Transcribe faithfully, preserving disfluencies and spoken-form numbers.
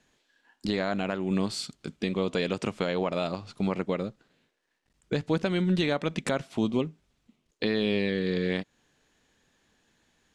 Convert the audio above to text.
Llegué a ganar algunos, tengo todavía los trofeos ahí guardados, como recuerdo. Después también llegué a practicar fútbol. eh,